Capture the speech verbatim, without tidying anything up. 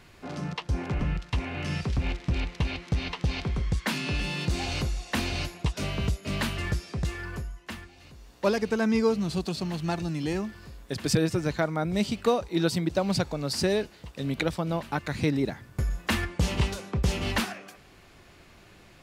Hola, ¿qué tal amigos? Nosotros somos Marlon y Leo, especialistas de Harman México, y los invitamos a conocer el micrófono A K G Lyra.